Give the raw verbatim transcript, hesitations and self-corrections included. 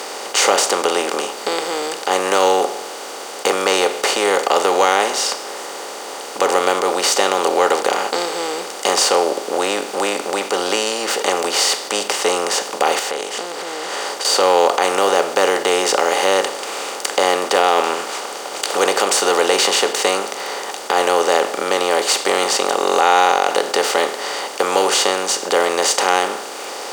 trust and believe me. Mm-hmm. I know it may appear otherwise, but remember, we stand on the word of God. Mm-hmm. And so we, we, we believe and we speak things by faith. Mm-hmm. So I know that better days are ahead. And um, when it comes to the relationship thing, I know that many are experiencing a lot of different emotions during this time.